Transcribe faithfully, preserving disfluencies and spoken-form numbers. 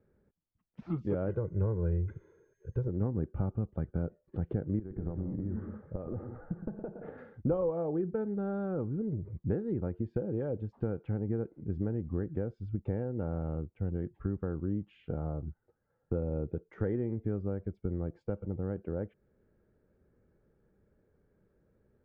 Yeah, I don't normally. It doesn't normally pop up like that. I can't mute it because I'll mute you. Uh, no, uh, we've been uh, we've been busy, like you said. Yeah, just uh, trying to get as many great guests as we can. Uh, trying to improve our reach. Um, the the trading feels like it's been like stepping in the right direction.